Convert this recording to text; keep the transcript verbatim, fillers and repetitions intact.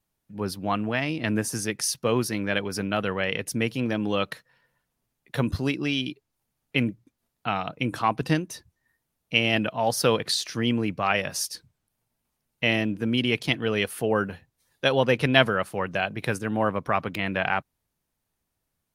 was one way, and this is exposing that it was another way. It's making them look completely in, uh, incompetent and also extremely biased. And the media can't really afford that. Well, they can never afford that because they're more of a propaganda app